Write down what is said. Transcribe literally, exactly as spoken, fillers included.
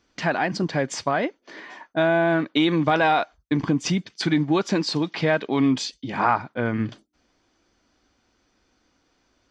Teil eins und Teil zwei, äh, eben weil er im Prinzip zu den Wurzeln zurückkehrt und ja, ähm,